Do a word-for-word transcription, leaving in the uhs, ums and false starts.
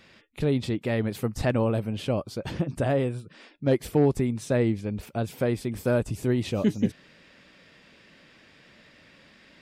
clean sheet game. It's from ten or eleven shots. De Gea makes fourteen saves and as facing thirty-three shots. And